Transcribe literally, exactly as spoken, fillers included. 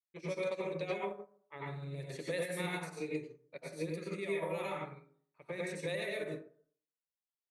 المشروع بتاعه عن شباية اسمها اكسلريتور. الاكسلريتور دي عبارة عن حرفيًا شباية